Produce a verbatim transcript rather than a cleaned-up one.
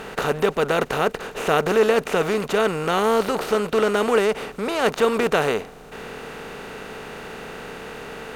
खाद्यपदार्थात साधलेल्या चवींच्या नाजूक संतुलनामुळे मी अचंबित आहे.